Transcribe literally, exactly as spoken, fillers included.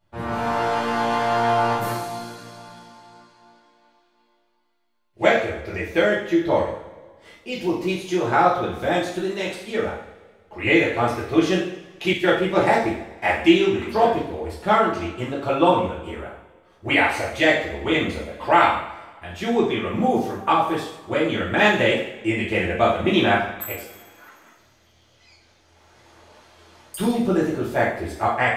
Welcome to the third tutorial. It will teach you how to advance to the next era, create a constitution, keep your people happy, and deal with Tropico is currently in the colonial era. We are subject to the whims of the crown, and you will be removed from office when your mandate, indicated above the minimap, expires. Two political factors are active.